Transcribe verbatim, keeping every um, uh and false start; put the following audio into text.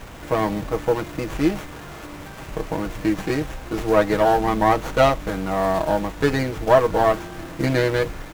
from Performance P Cs. Performance P Cs. This is where I get all my mod stuff and uh, all my fittings, water blocks, you name it.